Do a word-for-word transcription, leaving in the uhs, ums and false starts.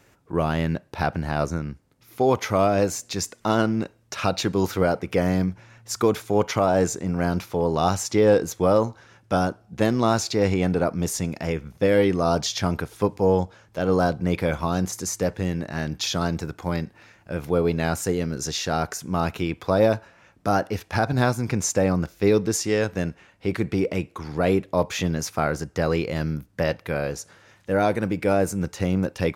Ryan Papenhuyzen. Four tries, just untouchable throughout the game. Scored four tries in round four last year as well. But then last year he ended up missing a very large chunk of football that allowed Nico Hines to step in and shine to the point of where we now see him as a Sharks marquee player. But if Papenhuyzen can stay on the field this year, then he could be a great option as far as a Dally M bet goes. There are going to be guys in the team that take